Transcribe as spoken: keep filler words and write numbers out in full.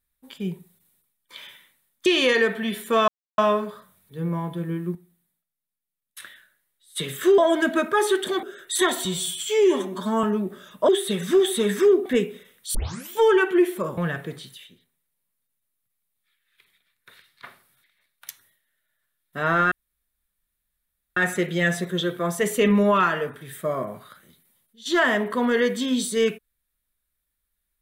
Ok. Qui est le plus fort? Demande le loup. C'est vous, on ne peut pas se tromper. Ça, c'est sûr, grand loup. Oh, c'est vous, c'est vous, P. C'est vous le plus fort, la petite fille. Ah, c'est bien ce que je pensais, c'est moi le plus fort. J'aime qu'on me le dise et